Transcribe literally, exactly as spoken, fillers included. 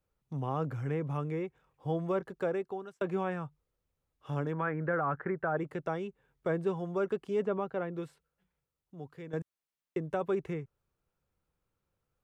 मां घणे भाङे होमवर्क करे कोन सघियो आहियां। हाणे मां ईंदड़ आख़िरी तारीख़ ताईं पंहिंजो होमवर्क कीअं जमा कराईंदुसि? मूंखे इन जी चिंता पई थिए।